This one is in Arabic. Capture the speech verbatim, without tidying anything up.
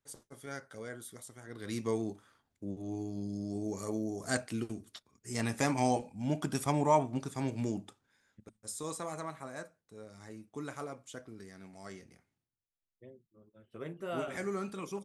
بيحصل فيها كوارث ويحصل فيها حاجات غريبة و... و... وقتل و... يعني فاهم، هو ممكن تفهمه رعب وممكن تفهمه غموض. بس هو سبع ثمان حلقات، آه، هي كل حلقة بشكل يعني معين يعني. جامد والله. طب انت. والحلو لو انت لو شفت